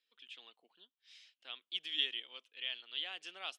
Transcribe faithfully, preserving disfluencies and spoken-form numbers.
выключил на кухне, там, и двери, вот реально. Но я один раз